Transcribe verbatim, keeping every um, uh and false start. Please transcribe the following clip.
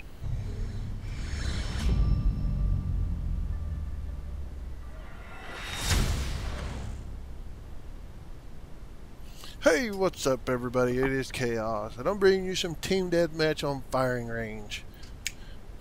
Hey, what's up everybody? It is Chaos, and I'm bringing you some Team Deathmatch on Firing Range.